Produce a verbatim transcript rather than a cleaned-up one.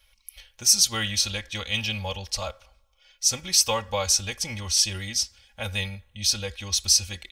This is where you select your engine model type. Simply start by selecting your series and then you select your specific